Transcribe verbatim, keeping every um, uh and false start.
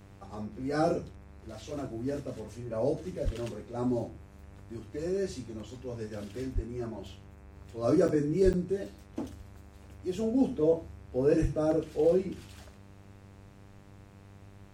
ampliar la zona cubierta por fibra óptica, que era un reclamo de ustedes y que nosotros desde Antel teníamos todavía pendiente. Y es un gusto poder estar hoy